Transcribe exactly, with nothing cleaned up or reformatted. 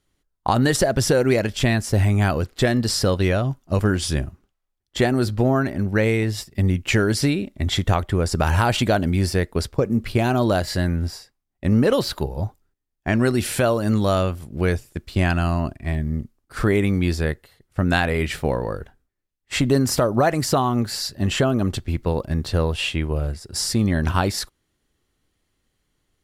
On this episode, we had a chance to hang out with Jen DeSilvio over Zoom. Jen was born and raised in New Jersey, and she talked to us about how she got into music, was put in piano lessons in middle school, and really fell in love with the piano and creating music from that age forward. She didn't start writing songs and showing them to people until she was a senior in high school.